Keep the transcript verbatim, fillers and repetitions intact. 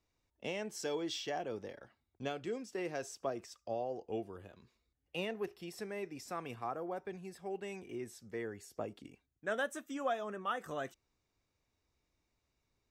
And so is Shadow there. Now Doomsday has spikes all over him. And with Kisame, the Samihara weapon he's holding is very spiky. Now that's a few I own in my collection.